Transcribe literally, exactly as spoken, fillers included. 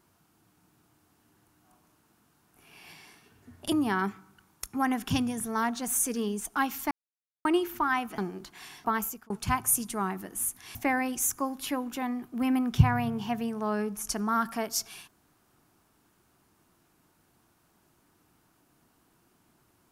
Kenya, one of Kenya's largest cities, I found twenty-five bicycle taxi drivers ferry school children, women carrying heavy loads to market.